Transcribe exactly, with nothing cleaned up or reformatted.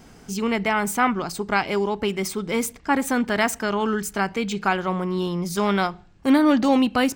viziune de ansamblu asupra Europei de Sud-Est, care să întărească rolul strategic al României în zonă. În anul două mii paisprezece,